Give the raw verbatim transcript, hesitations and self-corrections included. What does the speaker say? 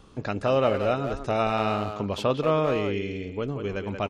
Encantado, la verdad, de estar con vosotros y, bueno, de compartir